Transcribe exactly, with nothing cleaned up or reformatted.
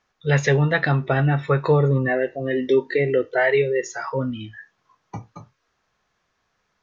La segunda campaña fue coordinada con el duque Lotario de Sajonia.